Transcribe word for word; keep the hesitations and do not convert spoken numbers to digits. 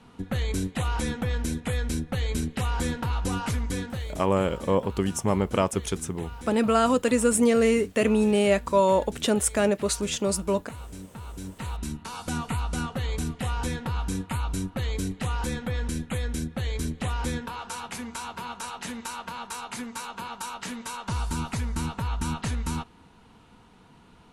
Ale o, o to víc máme práce před sebou. Pane Bláho, tady zazněly termíny jako občanská neposlušnost, blok.